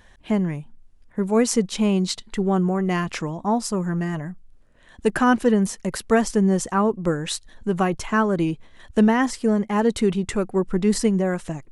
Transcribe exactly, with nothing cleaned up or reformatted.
Henry. Her voice had changed to one more natural, also her manner. The confidence expressed in this outburst, the vitality, the masculine attitude he took were producing their effect.